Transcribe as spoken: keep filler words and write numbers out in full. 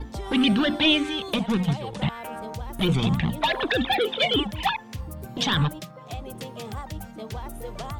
Quindi due pesi e due misure. Ad esempio, quanto costare il chiarizza? Diciamo